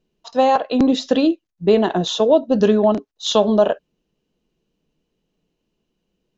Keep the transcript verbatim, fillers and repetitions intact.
Softwareyndustry binne in soad bedriuwen sonder